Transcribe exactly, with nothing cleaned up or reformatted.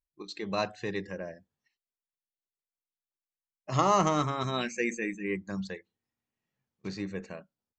उसके बाद फिर इधर आया। हाँ हाँ हाँ हाँ, सही सही सही, एकदम सही। उसी पे था।